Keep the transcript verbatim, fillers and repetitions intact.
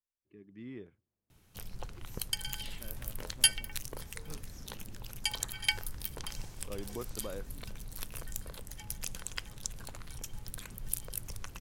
يا كبير. طيب بص بقى يا